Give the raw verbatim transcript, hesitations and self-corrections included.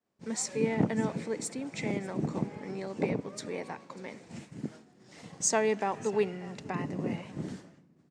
atmosphere and hopefully steam train will come and you'll be able to hear that come in. Sorry about the wind, by the way.